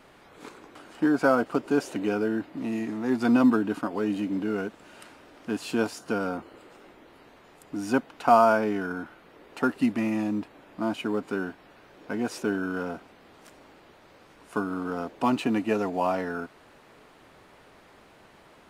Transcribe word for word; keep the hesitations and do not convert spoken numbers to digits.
here's how I put this together. You, there's a number of different ways you can do it. It's just uh, zip tie or turkey band. I'm not sure what they're, I guess they're uh, for uh, bunching together wire.